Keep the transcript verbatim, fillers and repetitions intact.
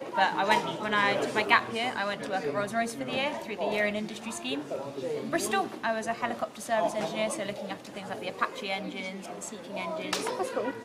But I went, when I took my gap year, I went to work at Rolls-Royce for the year, through the Year in Industry scheme. In Bristol, I was a helicopter service engineer, so looking after things like the Apache engines and the Sea King engines. That's cool.